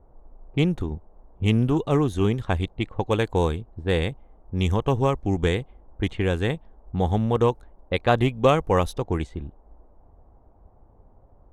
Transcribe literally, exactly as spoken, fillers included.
কিন্তু হিন্দু আৰু জৈন সাহিত্যিকসকলে কয় যে নিহত হোৱাৰ পূৰ্বে পৃথ্বীৰাজে মহম্মদক একাধিকবাৰ পৰাস্ত কৰিছিল।